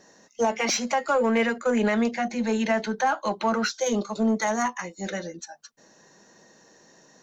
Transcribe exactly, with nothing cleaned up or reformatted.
Lakasitako eguneroko dinamikatik begiratuta, opor uste inkognita da Agirrerentzat.